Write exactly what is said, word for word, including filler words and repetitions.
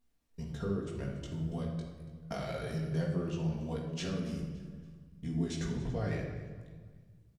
encouragement to what uh, endeavors on what journey you wish to apply it.